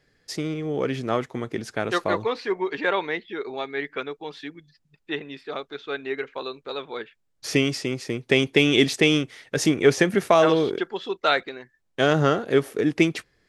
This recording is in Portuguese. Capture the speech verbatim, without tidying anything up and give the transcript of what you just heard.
Sim, o original de como aqueles caras Eu, eu falam. consigo, geralmente, um americano eu consigo discernir se é uma pessoa negra falando pela voz. Sim, sim, sim. Tem, tem, eles têm, assim, eu sempre É falo, um tipo sotaque, né? aham, eu, ele tem tipo